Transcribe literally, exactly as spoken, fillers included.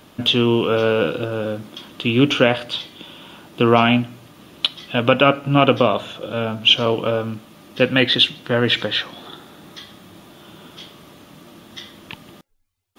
to uh, uh, to Utrecht, the Rhine, uh, but not, not above. Um, so um, that makes it very special.